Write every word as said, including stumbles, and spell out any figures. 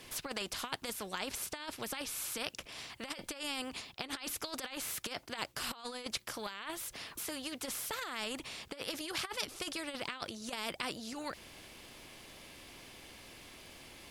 where they taught this life stuff. Was I sick that day in, in high school? Did I skip that college class? So you decide that if you haven't figured it out yet at your